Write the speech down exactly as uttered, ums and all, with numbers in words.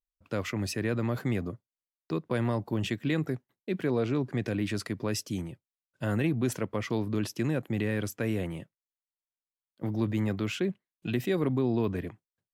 топтавшемуся рядом Ахмеду. Тот поймал кончик ленты и приложил к металлической пластине, а Анри быстро пошел вдоль стены, отмеряя расстояние. В глубине души Лефевр был лодырем.